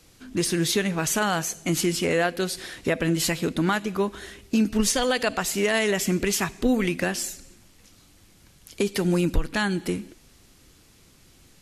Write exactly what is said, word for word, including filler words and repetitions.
de soluciones basadas en ciencia de datos y aprendizaje automático, impulsar la capacidad de las empresas públicas, esto es muy importante,